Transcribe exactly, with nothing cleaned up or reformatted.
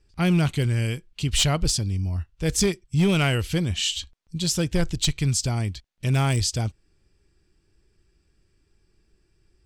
I'm not going to keep Shabbos anymore. That's it. You and I are finished. And just like that, the chickens died. And I stopped